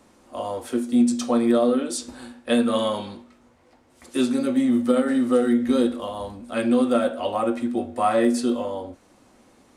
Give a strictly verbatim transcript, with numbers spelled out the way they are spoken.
um, fifteen to twenty dollars, and um, it's gonna be very, very good. Um, I know that a lot of people buy to um,